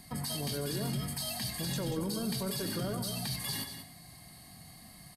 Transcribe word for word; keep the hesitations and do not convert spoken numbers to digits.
como debería. Mucho volumen, fuerte y claro.